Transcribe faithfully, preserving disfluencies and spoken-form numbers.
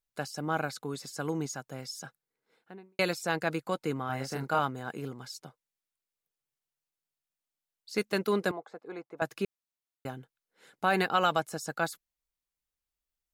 tässä marraskuisessa lumisateessa. Hänen mielessään kävi kotimaa ja sen kaamea ilmasto. Sitten tuntemukset ylittivät kirjan. Paine alavatsassa kasvoi.